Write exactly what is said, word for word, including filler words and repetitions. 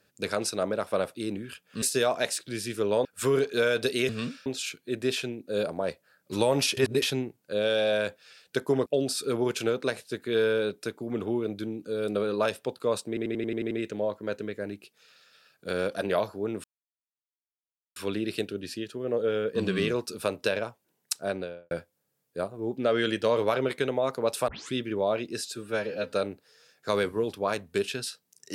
de ganse namiddag vanaf één uur. Mm. Dus ja, exclusieve launch voor uh, de e- mm-hmm. launch edition. Uh, amai. Launch edition. Uh, te komen ons een woordje uitleg te, uh, te komen horen doen. Uh, een live podcast mee, mee, mee, mee, mee te maken met de mechaniek. Uh, en ja, gewoon volledig geïntroduceerd worden uh, in mm-hmm. de wereld van Terra. En uh, ja, we hopen dat we jullie daar warmer kunnen maken. Wat van februari is het zover. En dan gaan wij Worldwide Bitches.